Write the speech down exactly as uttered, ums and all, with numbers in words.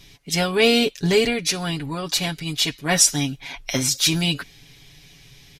Del Rey later joined World Championship Wrestling as Jimmy